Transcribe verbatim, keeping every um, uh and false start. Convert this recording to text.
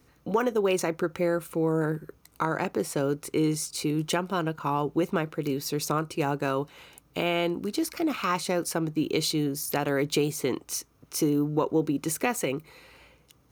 One of the ways I prepare for our episodes is to jump on a call with my producer, Santiago, and we just kind of hash out some of the issues that are adjacent to what we'll be discussing.